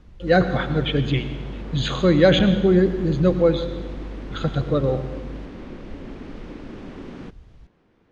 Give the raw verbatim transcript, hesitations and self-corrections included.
иақәҳмыршәаӡеит. Зхы иашамкәа изныҟәаз ихаҭақәа роуп.